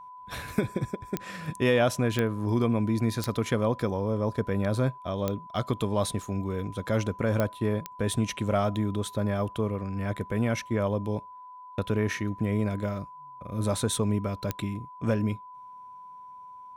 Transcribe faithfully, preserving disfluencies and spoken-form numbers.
Je jasné, že v hudobnom biznise sa točia veľké love, veľké peniaze, ale ako to vlastne funguje? Za každé prehratie pesničky v rádiu dostane autor nejaké peniažky, alebo sa to rieši úplne inak a zase som iba taký veľmi?